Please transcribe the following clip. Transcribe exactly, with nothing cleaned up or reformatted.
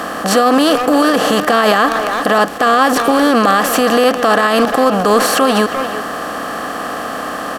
जमी-उल हिकाया र ताज-उल मासिरले तराइनको दोस्रो युद्ध